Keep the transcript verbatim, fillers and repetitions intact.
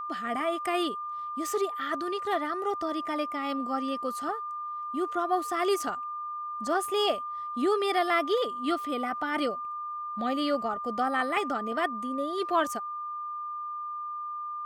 भाडा एकाइ यसरी आधुनिक र राम्रो तरिकाले कायम गरिएको छ, यो प्रभावशाली छ, जसले यो मेरा लागि यो फेला पाऱ्यो। मैले यो घरको दलाललाई धन्यवाद दिनैपर्छ।